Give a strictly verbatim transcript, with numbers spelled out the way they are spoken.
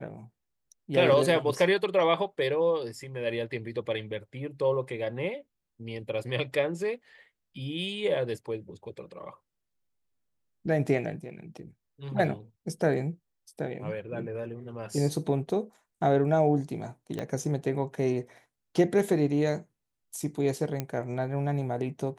Claro. Y ahí Claro, o sea, les... buscaría otro trabajo, pero sí me daría el tiempito para invertir todo lo que gané mientras me alcance y eh, después busco otro trabajo. La entiendo, entiendo, entiendo. Bueno, Ujú. está bien, está A bien. ver, dale, dale una Tiene más. su punto. A ver, una última, que ya casi me tengo que ir. ¿Qué preferiría si pudiese reencarnar en un animalito